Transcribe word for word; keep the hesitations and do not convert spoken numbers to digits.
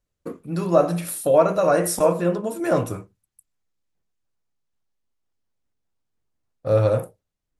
do lado de fora da Light só vendo o movimento. Aham.